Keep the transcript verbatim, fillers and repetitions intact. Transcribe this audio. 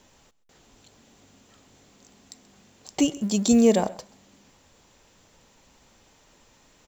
ты дегенерат